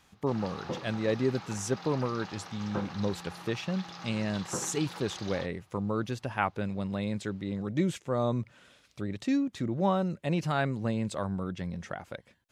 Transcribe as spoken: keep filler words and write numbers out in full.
zipper merge, and the idea that the zipper merge is the most efficient and safest way for merges to happen when lanes are being reduced from three to two, two to one, anytime lanes are merging in traffic.